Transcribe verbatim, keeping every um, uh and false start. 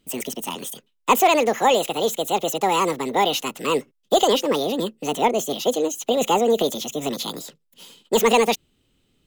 медицинской специальности. Отцу Рейнольду Холли из католической церкви Святого Иоанна в Бангоре, штат Мэн. И, конечно, моей жене за твердость и решительность при высказывании критических замечаний. Несмотря на то, что